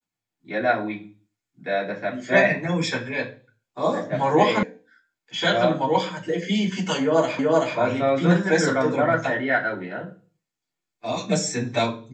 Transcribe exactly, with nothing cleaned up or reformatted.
يا لهوي، ده ده الفرق ان سفاح. هو شغال. ده اه مروحه. سفاح. شغل اه. المروحه هتلاقي فيه في طياره طياره بس حواليك، في اظن في نفاسه بتضرب الرندرة من تحت. سريع قوي، ها؟ اه بس انت